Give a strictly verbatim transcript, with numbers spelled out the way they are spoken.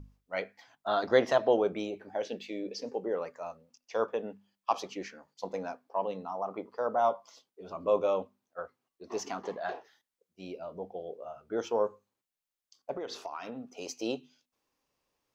right? Uh, a great example would be a comparison to a simple beer like um, Terrapin Hops Executioner, something that probably not a lot of people care about. It was on BOGO, or it was discounted at the uh, local uh, beer store. That beer is fine, tasty.